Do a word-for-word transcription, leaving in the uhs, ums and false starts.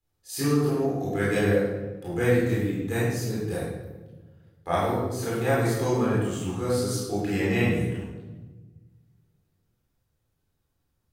Силата му определя победите ви ден след ден. Павел сравнява изпълнването с духа с опиянението.